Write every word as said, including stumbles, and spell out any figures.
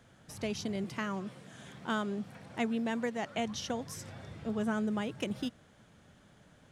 station in town. Um, I remember that Ed Schultz was on the mic, and he